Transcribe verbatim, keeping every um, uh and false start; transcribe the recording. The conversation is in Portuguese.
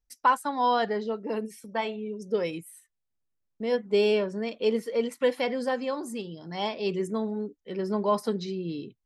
passam horas jogando isso daí, os dois. Meu Deus, né? Eles, eles preferem os aviãozinhos, né? Eles não, eles não gostam de